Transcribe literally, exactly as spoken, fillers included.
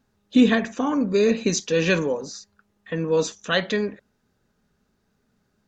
He had found where his treasure was, and was frightened.